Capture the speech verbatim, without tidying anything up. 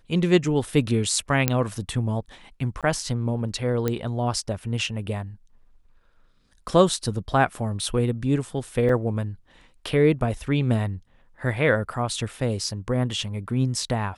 Individual figures sprang out of the tumult, impressed him momentarily, and lost definition again. Close to the platform swayed a beautiful fair woman, carried by three men, her hair across her face and brandishing a green staff.